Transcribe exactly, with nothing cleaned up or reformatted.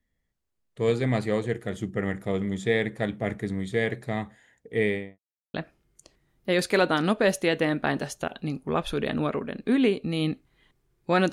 Todo es demasiado cerca, el supermercado es muy cerca, el parque es muy cerca. Eh, Ja jos kelataan nopeasti eteenpäin tästä niin kuin lapsuuden ja nuoruuden yli, niin vuonna